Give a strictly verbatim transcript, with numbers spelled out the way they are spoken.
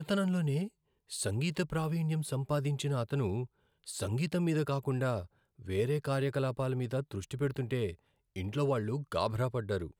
చిన్నతనంలోనే సంగీత ప్రావీణ్యం సంపాదించిన అతను సంగీతం మీద కాకుండా వేరే కార్యకలాపాల మీద దృష్టి పెడుతుంటే ఇంట్లోవాళ్ళు గాభరా పడ్డారు.